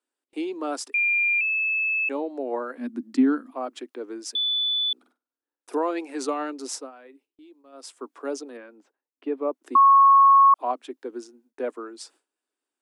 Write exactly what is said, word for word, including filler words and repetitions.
He must no more at the dear object of his end. Throwing his arms aside, he must for present ends give up the object of his endeavors,